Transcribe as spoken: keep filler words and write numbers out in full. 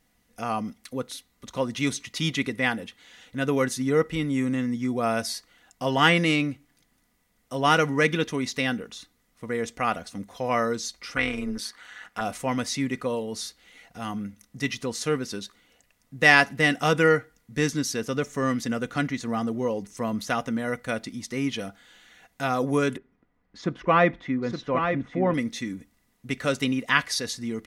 um, what's what's called a geostrategic advantage. In other words, the European Union and the U S aligning a lot of regulatory standards for various products, from cars, trains, uh, pharmaceuticals, um, digital services, that then other businesses, other firms in other countries around the world, from South America to East Asia, uh, would subscribe to and subscribe start conforming to, because they need access to the European